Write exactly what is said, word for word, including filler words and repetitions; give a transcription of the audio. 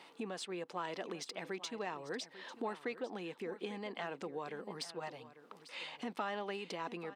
You must reapply it at least every two hours, more frequently if you're in and out of the water or sweating. And finally, dabbing your